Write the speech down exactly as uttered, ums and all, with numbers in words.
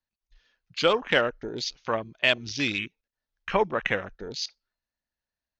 Joe characters from M Z, Cobra characters.